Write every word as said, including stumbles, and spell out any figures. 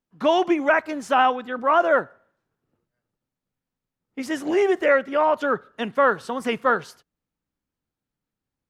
Go be reconciled with your brother. He says, leave it there at the altar and first. Someone say first.